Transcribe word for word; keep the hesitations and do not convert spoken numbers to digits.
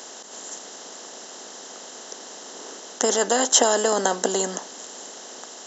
передача алена блин